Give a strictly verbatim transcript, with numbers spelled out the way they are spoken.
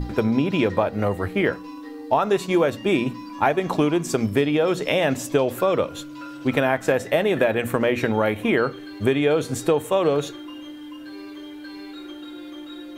the media button over here. On this U S B, I've included some videos and still photos. We can access any of that information right here, videos and still photos.